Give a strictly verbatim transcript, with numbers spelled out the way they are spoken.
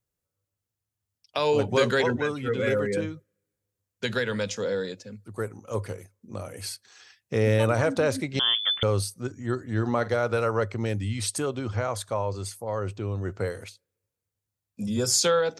Oh, like what, the greater what will you deliver area. to? The greater metro area, Tim. The greater. Okay, nice. And I have to ask again, because the, you're you're my guy that I recommend. Do you still do house calls as far as doing repairs? Yes, sir. At